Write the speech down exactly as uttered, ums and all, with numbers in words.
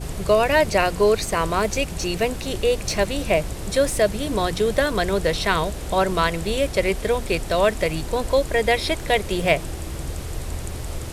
गौड़ा जागोर सामाजिक जीवन की एक छवि है जो सभी मौजूदा मनोदशाओं और मानवीय चरित्रों के तौर तरीकों को प्रदर्शित करती है।